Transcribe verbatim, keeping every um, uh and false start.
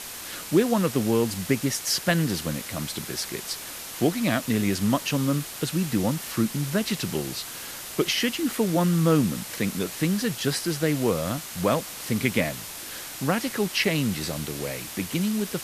We're one of the world's biggest spenders when it comes to biscuits, forking out nearly as much on them as we do on fruit and vegetables. But should you for one moment think that things are just as they were, well, think again. Radical change is underway, beginning with the